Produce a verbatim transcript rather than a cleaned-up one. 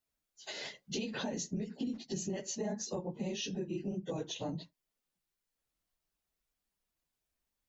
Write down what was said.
Jeker ist Mitglied des Netzwerks Europäische Bewegung Deutschland.